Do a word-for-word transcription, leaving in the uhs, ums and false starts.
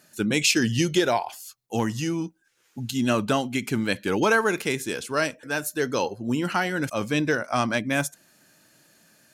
to make sure you get off or you, you know, don't get convicted or whatever the case is, right? That's their goal. When you're hiring a vendor, um, Agnes,